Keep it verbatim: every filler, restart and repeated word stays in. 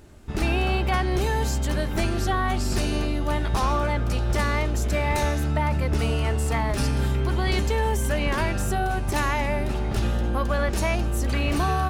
Me getting used to the things I see when all empty time stares back at me and says, what will you do so you aren't so tired? What will it take to be more?